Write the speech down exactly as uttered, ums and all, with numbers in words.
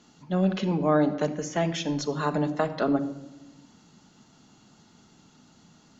No one can warrant that the sanctions will have an effect on the